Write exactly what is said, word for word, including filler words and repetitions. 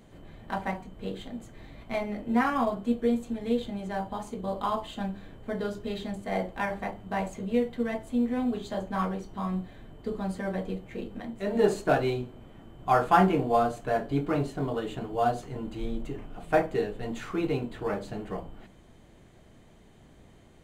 affected patients. And now deep brain stimulation is a possible option for those patients that are affected by severe Tourette syndrome, which does not respond to conservative treatment. In this study, our finding was that deep brain stimulation was indeed effective in treating Tourette syndrome.